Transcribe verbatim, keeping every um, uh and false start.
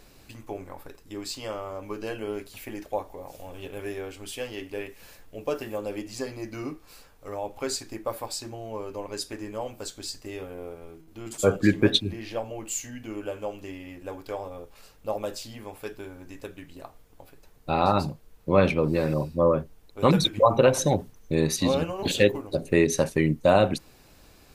ping-pong en fait. Il y a aussi un modèle qui fait les trois quoi. Il y en avait, je me souviens, il y avait, mon pote il en avait designé deux. Alors après c'était pas forcément dans le respect des normes parce que c'était euh, deux centimètres légèrement au-dessus de la norme des, de la hauteur euh, normative en fait de- des tables de billard en fait. C'est Ah, ça. ouais, je vois bien alors. Ouais, ouais. Euh, Non, mais table de c'est pas ping-pong. intéressant. Euh, si Ouais non non c'est j'achète, cool. ça fait, ça fait une table,